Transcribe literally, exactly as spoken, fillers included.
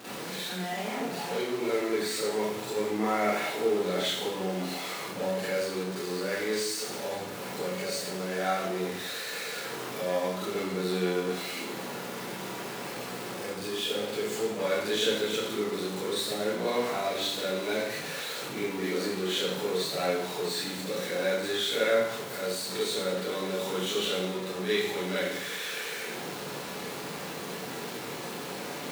Jól emlékszem, akkor már óvodáskoromban kezdődött ez az egész, akkor kezdtem el járni a különböző edzésekre, fotballedzésekre, csak különböző korosztályokban. Hál' Istennek mindig az idősebb korosztályokhoz hívtak el edzésre. Ez köszönhető annak, hogy sosem voltam vékony meg